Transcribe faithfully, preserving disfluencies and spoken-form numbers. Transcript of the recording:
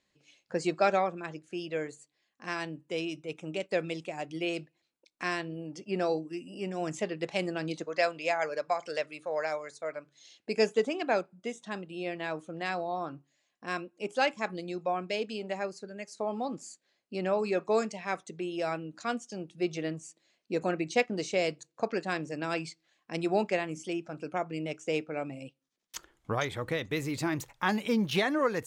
because you've got automatic feeders and they, they can get their milk ad lib. And, you know, you know, instead of depending on you to go down the yard with a bottle every four hours for them. Because the thing about this time of the year now, from now on, um, it's like having a newborn baby in the house for the next four months. You know, you're going to have to be on constant vigilance. You're going to be checking the shed a couple of times a night, and you won't get any sleep until probably next April or May. Right, okay, busy times. And in general, it